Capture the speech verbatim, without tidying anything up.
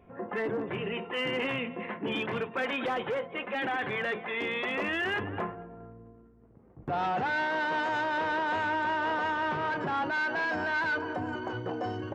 பெரும் விரித்து நீ உருப்படியா ஏத்திக்கடா விளக்கு